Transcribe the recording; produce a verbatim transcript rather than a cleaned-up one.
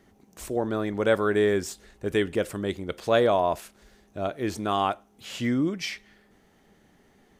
four million, whatever it is that they would get from making the playoff uh, is not huge.